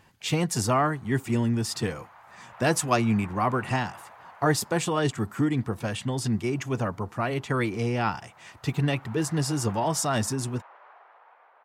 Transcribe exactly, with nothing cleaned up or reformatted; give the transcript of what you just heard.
Chances are you're feeling this too. That's why you need Robert Half. Our specialized recruiting professionals engage with our proprietary A I to connect businesses of all sizes with